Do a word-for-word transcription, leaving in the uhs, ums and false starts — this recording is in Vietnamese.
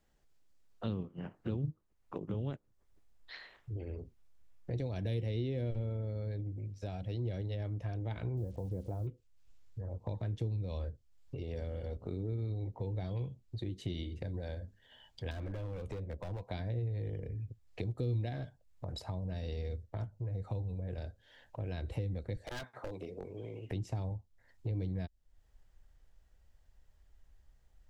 Ừ nhỉ, đúng, cũng đúng ạ. Ừ. Nói chung ở đây thấy ờ, giờ thấy nhiều anh em than vãn về công việc lắm. Ờ, khó khăn chung rồi thì ờ, cứ cố gắng duy trì xem là làm ở đâu đầu tiên phải có một cái ờ, kiếm cơm đã, còn sau này phát hay không hay là còn làm thêm được cái khác không thì cũng tính sau, nhưng mình làm